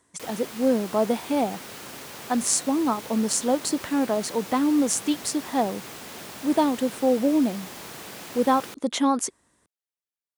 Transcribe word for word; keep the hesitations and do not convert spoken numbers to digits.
as it were by the hair, and swung up on the slopes of paradise or down the steeps of hell, without a forewarning, without the chance